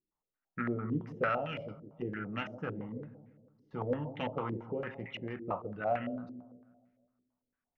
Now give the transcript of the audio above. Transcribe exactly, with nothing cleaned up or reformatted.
Le mixage et le mastering seront encore une fois effectués par Dan.